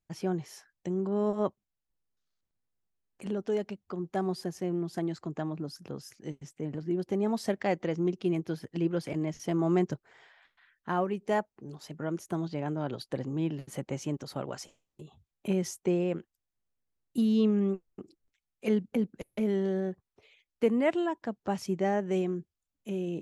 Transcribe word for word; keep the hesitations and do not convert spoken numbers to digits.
Vacaciones. Tengo, el otro día que contamos, hace unos años contamos los, los, este, los libros, teníamos cerca de tres mil quinientos libros en ese momento. Ahorita, no sé, probablemente estamos llegando a los tres mil setecientos o algo así. Este, y el, el, el tener la capacidad de eh,